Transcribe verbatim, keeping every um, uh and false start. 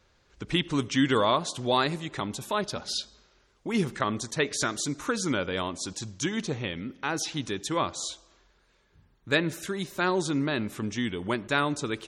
The people of Judah asked, "Why have you come to fight us?" "We have come to take Samson prisoner," they answered, "to do to him as he did to us." Then three thousand men from Judah went down to the